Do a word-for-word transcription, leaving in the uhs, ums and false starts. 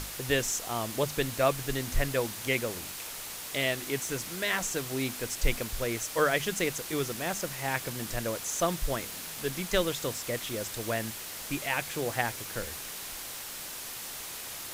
this um, what's been dubbed the Nintendo Giga Leak. And it's this massive leak that's taken place, or I should say it's, it was a massive hack of Nintendo at some point. The details are still sketchy as to when the actual hack occurred.